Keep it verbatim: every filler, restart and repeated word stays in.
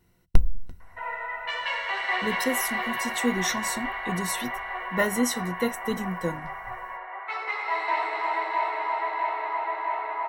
Les pièces sont constituées de chansons et de suites basées sur des textes d'Ellington.